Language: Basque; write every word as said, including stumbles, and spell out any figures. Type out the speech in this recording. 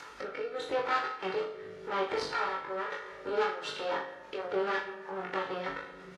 Toki guztietan ere, maitez pagatuak dira guztia, eurean ondareak.